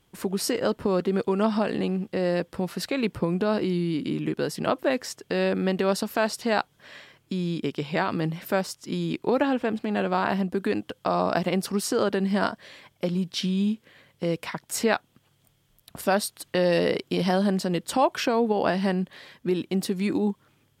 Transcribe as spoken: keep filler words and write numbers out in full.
fokuseret på det med underholdning øh, på forskellige punkter i, i løbet af sin opvækst. Øh, men det var så først her, i ikke her, men først i otteoghalvfems, mener det var, at han begyndte at, at have introduceret den her Ali G-karakter. Først øh, havde han sådan et talkshow, hvor han ville interviewe